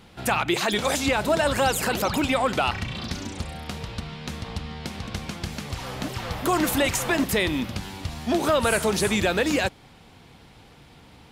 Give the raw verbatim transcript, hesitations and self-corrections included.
تع بحل الأحجيات والألغاز خلف كل علبة. كورن فليكس بنتن، مغامرة جديدة مليئة